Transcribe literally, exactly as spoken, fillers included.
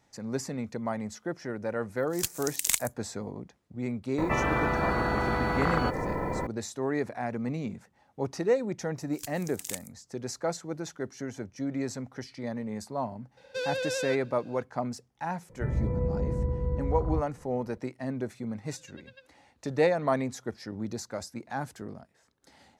and listening to Mining Scripture that our very first episode, we engaged with the topic of the beginning of things, with the story of Adam and Eve. Well, today we turn to the end of things to discuss what the scriptures of Judaism, Christianity, and Islam have to say about what comes after human life and what will unfold at the end of human history. Today on Mining Scripture, we discuss the afterlife.